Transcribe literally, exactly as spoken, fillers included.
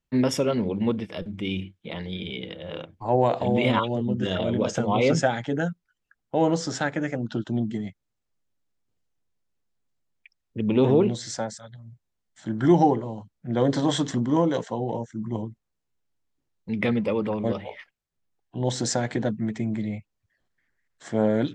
مثلا ولمدة قد ايه يعني؟ آه، هو هو ليها هو عدد لمدة آه، حوالي وقت مثلا نص معين؟ ساعة كده. هو نص ساعة كده كان ب تلتمية جنيه. البلو كان هول؟ نص ساعة ساعة. في البلو هول، اه لو انت تقصد في البلو هول فهو اه في البلو هول. جامد قوي ده والله. نص ساعة كده ب ميتين جنيه.